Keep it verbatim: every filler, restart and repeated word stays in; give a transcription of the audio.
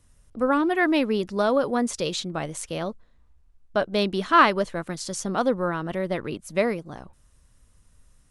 The barometer may read low at one station by the scale, but may be high with reference to some other barometer that reads very low.